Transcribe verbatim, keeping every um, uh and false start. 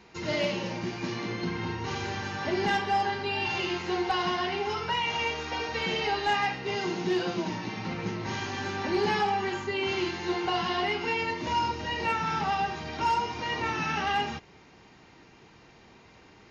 Say, and I'm gonna need somebody who makes me feel like you do. And I will receive somebody with open arms, open eyes.